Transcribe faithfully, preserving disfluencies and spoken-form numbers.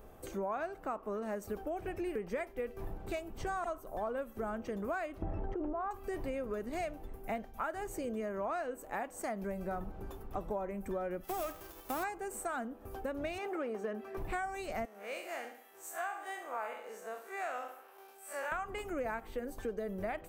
The royal couple has reportedly rejected King Charles' olive branch invite to mark the day with him and other senior royals at Sandringham. According to a report by The Sun, the main reason Harry and Meghan snubbed the invite is the fear surrounding reactions to their net